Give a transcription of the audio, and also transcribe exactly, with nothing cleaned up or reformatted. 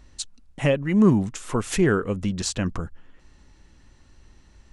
had removed for fear of the distemper.